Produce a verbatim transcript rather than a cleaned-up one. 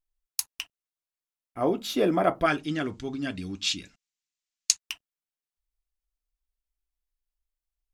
Auchiel mar apal inyalo pog nyadi auchiel.